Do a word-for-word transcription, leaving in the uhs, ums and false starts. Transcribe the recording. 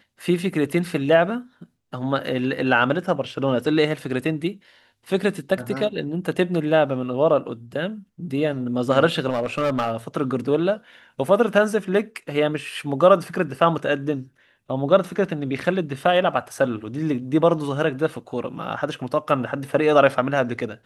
في فكرتين في اللعبة، هما ال- اللي عملتها برشلونة. تقول لي ايه هي الفكرتين دي؟ فكرة اها. التكتيكال ان انت تبني اللعبة من ورا لقدام دي، يعني ما ظهرتش غير مع برشلونة مع فترة جوارديولا. وفترة هانز فليك هي مش مجرد فكرة دفاع متقدم، او مجرد فكرة ان بيخلي الدفاع يلعب على التسلل. ودي اللي دي برضه ظاهرة جديدة في الكورة، ما حدش كان متوقع ان حد فريق يقدر يعملها قبل كده.